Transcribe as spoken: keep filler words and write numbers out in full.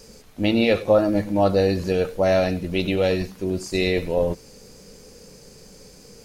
Many economic models require individuals to save or